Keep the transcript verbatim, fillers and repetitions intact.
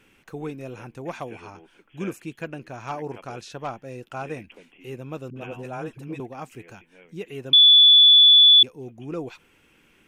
ka weyn ee lahanta waxa uu ahaa gulufkii ka dhanka ahaa ururka al-shabaab ee ay qaadeen ciidamada nabad ilaalinta midowga Afrika iyo ciidamada oo guulo wax